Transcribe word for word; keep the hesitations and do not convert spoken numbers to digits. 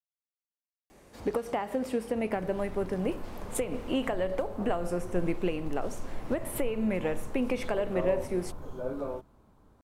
Because tassels చూస్తే మీకు అర్థమైపోతుంది. సేమ్ ఈ కలర్తో బ్లౌజ్ వస్తుంది, plain blouse with same mirrors, pinkish colour mirrors use.